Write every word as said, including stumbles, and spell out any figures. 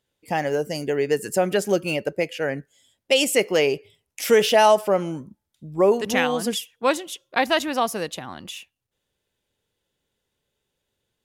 kind of the thing to revisit. So I'm just looking at the picture, and basically Trishelle from Road the Challenge. Or... Wasn't she? I thought she was also the Challenge.